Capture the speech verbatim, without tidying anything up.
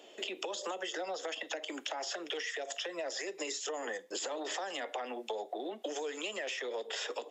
Wielki Post ma być dla nas właśnie takim czasem doświadczenia z jednej strony zaufania Panu Bogu, uwolnienia się od, od